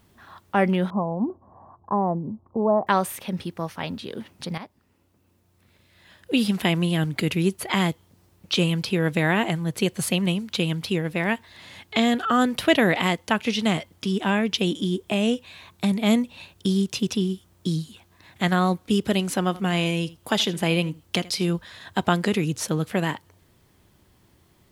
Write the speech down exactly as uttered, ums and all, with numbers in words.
our new home. Um, where else can people find you, Jeanette? You can find me on Goodreads at J M T Rivera and Litzy at the same name, J M T Rivera, and on Twitter at Doctor Jeanette, D R J E A N N E T T E. And I'll be putting some of my questions I didn't get to up on Goodreads, so look for that.